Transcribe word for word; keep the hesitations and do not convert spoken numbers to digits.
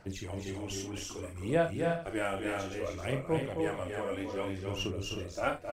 legioni sull'economia, abbiamo, abbiamo leggi su MacBook, abbiamo ancora legioni sulla società,